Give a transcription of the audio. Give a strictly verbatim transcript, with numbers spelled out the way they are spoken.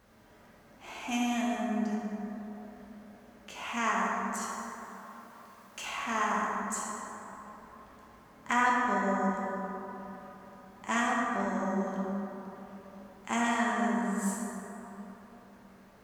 hand, cat, cat, apple, apple, as,